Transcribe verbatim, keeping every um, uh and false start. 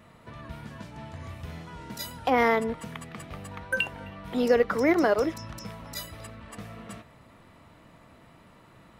And you go to career mode.